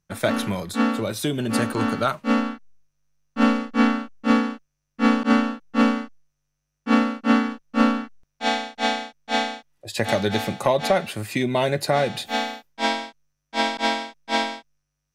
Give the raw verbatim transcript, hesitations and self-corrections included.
effects modes. So let's zoom in and take a look at that. Let's check out the different chord types, a few minor types.